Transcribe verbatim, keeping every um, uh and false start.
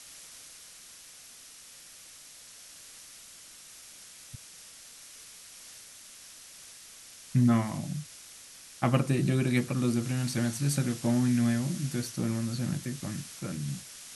No. Aparte, yo creo que por los de primer semestre salió como muy nuevo, entonces todo el mundo se mete con, con